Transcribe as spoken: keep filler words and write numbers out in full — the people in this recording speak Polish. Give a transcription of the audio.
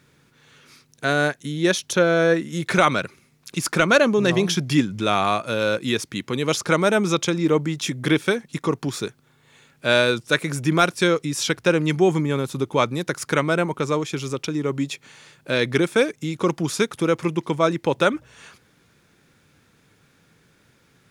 E, I jeszcze i Kramer. I z Kramerem był no. największy deal dla e, E S P, ponieważ z Kramerem zaczęli robić gryfy i korpusy. E, tak jak z DiMarzio i z Schechterem nie było wymienione co dokładnie, tak z Kramerem okazało się, że zaczęli robić e, gryfy i korpusy, które produkowali potem